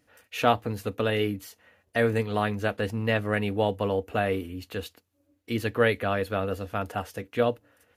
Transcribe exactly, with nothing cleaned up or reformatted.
sharpens the blades, everything lines up, there's never any wobble or play. He's just, he's a great guy as well, does a fantastic job.